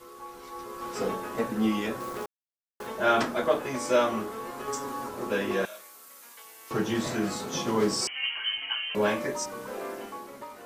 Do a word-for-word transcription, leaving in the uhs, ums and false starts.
So, Happy New Year. Um, I got these, um, the uh, Producer's Choice blankets.